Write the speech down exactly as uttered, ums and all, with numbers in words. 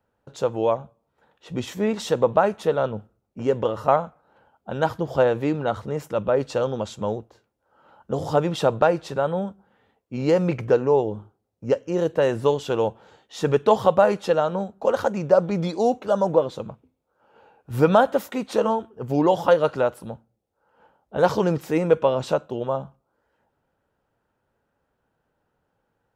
שבוע, שבשביל שבבית שלנו יהיה ברכה, אנחנו חייבים להכניס לבית שלנו משמעות. אנחנו חייבים שהבית שלנו יהיה מגדלור, יאיר את האזור שלו, שבתוך הבית שלנו כל אחד ידע בדיוק למה הוא גר שם. ומה התפקיד שלו, והוא לא חי רק לעצמו. אנחנו נמצאים בפרשת תרומה,